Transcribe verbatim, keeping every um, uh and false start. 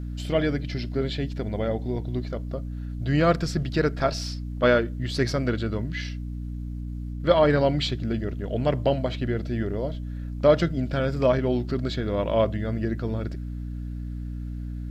Avustralya'daki çocukların şey kitabında, bayağı okul okuduğu kitapta dünya haritası bir kere ters, bayağı yüz seksen derece dönmüş ve aynalanmış şekilde görünüyor. Onlar bambaşka bir haritayı görüyorlar. Daha çok internete dahil olduklarında şey diyorlar. Aa, dünyanın geri kalan haritası.